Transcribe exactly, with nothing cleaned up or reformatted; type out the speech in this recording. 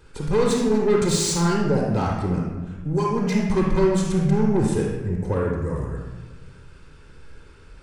Supposing we were to sign that document, what would you propose to do with it? Inquired the governor.